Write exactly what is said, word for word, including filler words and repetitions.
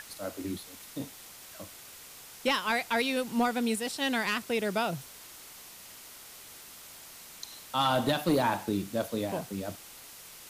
start producing. You know? Yeah. Are, are you more of a musician or athlete or both? Uh, definitely athlete. Definitely cool. athlete. I